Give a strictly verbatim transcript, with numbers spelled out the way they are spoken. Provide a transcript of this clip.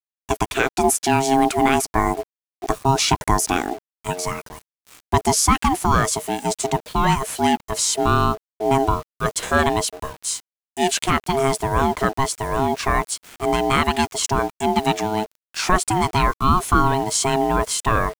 If the captain steers you into an iceberg, the whole ship goes down. Exactly. But the second philosophy is to deploy a fleet of small, nimble, autonomous boats. Each captain has their own compass, their own charts, and they navigate the storm individually, trusting that they are all following the same North Star,